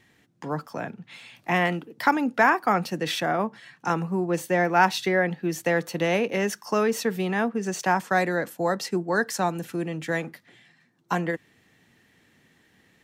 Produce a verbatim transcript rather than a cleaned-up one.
Brooklyn. And coming back onto the show, um, who was there last year and who's there today, is Chloe Servino, who's a staff writer at Forbes, who works on the food and drink under